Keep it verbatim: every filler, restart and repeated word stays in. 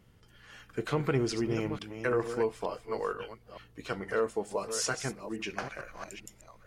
The company was renamed Aeroflot Nord, becoming Aeroflot's second regional airline.